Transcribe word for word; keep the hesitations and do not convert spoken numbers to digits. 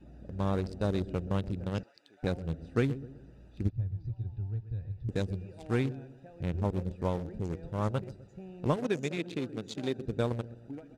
a Māori study from nineteen ninety to two thousand three. She became Executive Director in two thousand three and holding this role until retirement. Along with her many achievements, she led the development